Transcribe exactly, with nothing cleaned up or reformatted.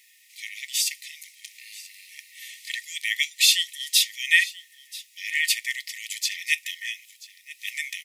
하기 시작하는 겁니다. 그리고 내가 혹시 이 직원의 말을 제대로 들어주지 않았다면, 않는다면